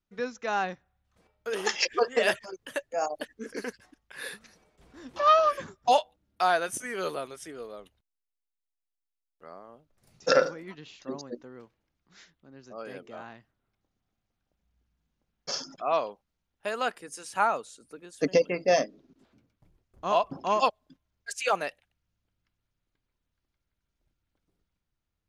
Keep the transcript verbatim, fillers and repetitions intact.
this guy. Yeah. Oh! Alright, let's leave it alone. Let's leave it alone. Bro. Dude, wait, you're just strolling through when there's a oh, dead yeah, guy. Oh. Hey, look, it's his house. Look at his family. The K K K. Oh, oh, oh. Let's see on it.